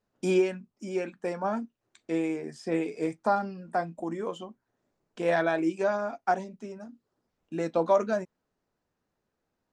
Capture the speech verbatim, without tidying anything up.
Y el, y el tema eh, se, es tan, tan curioso que a la Liga Argentina le toca organizar